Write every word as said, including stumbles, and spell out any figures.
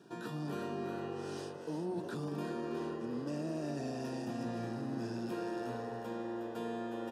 Come, oh come, Emmanuel.